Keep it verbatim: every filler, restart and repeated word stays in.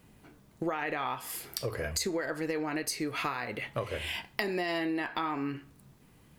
ride off okay. to wherever they wanted to hide. Okay. And then um,